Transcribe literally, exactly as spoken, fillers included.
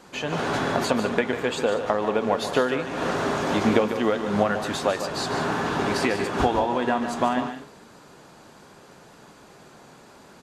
On some of the bigger fish that are a little bit more sturdy, you can go through it in one or two slices. You can see I just pulled all the way down the spine.